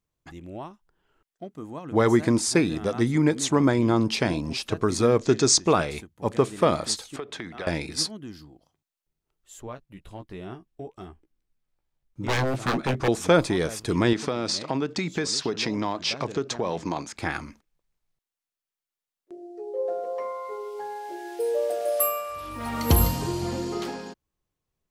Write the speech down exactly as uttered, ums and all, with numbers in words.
where we can see that the units remain unchanged to preserve the display of the first for two days. Then from April thirtieth to May first on the deepest switching notch of the twelve-month cam.